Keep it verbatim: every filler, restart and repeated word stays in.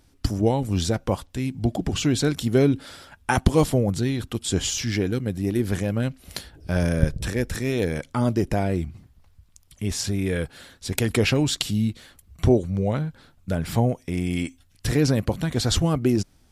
pouvoir vous apporter beaucoup pour ceux et celles qui veulent approfondir tout ce sujet-là, mais d'y aller vraiment euh, très, très euh, en détail. Et c'est, euh, c'est quelque chose qui, pour moi, dans le fond, est très important, que ce soit en business